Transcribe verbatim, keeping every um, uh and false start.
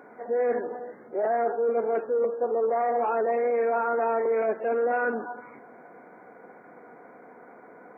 يقول الرسول صلى الله عليه وعلى آله وسلم: